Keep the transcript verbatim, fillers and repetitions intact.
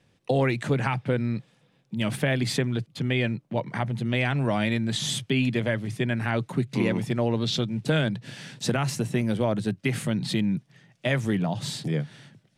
or it could happen, you know, fairly similar to me and what happened to me and Ryan in the speed of everything and how quickly mm. everything all of a sudden turned. So that's the thing as well. There's a difference in every loss. Yeah.